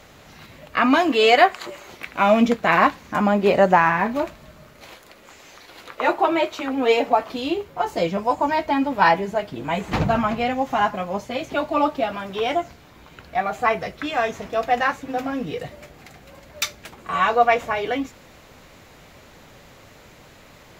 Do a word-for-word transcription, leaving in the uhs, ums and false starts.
a mangueira, aonde tá a mangueira da água. Eu cometi um erro aqui, ou seja, eu vou cometendo vários aqui, mas da mangueira eu vou falar pra vocês que eu coloquei a mangueira, ela sai daqui, ó, isso aqui é o pedacinho da mangueira. A água vai sair lá em cima.